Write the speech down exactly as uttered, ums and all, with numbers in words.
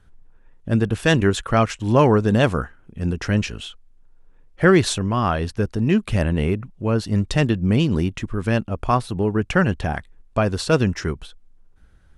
and the defenders crouched lower than ever in the trenches. Harry surmised that the new cannonade was intended mainly to prevent a possible return attack by the Southern troops.